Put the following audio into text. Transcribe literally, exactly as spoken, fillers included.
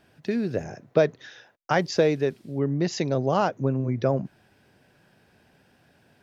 do that. But I'd say that we're missing a lot when we don't